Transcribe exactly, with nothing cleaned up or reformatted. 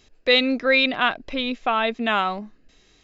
Bin green at P five now.